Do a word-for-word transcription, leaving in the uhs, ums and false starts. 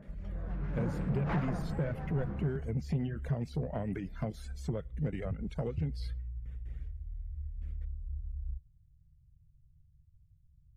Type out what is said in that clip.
As Deputy Staff Director and Senior Counsel on the House Select Committee on Intelligence,